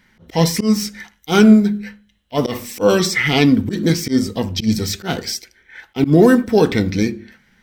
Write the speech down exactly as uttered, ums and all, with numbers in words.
apostles and are the first-hand witnesses of Jesus Christ. And more importantly,